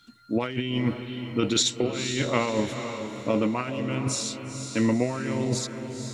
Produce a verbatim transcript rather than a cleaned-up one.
lighting the display of uh, the monuments and memorials